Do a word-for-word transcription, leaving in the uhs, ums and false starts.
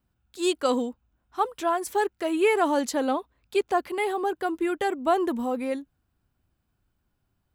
की कहू, हम ट्रांसफर कइये रहल छलहुँ कि तखनहि हमर कम्प्यूटर बन्द भऽ गेल।